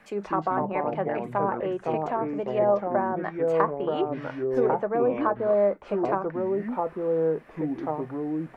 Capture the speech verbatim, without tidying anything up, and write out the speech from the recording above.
to pop on here because I saw a TikTok video from Teffy, who is a really popular TikTok